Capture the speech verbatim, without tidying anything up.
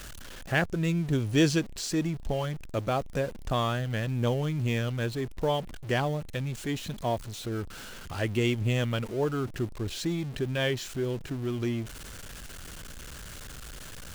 happening to visit City Point about that time and knowing him as a prompt, gallant, and efficient officer, I gave him an order to proceed to Nashville to relieve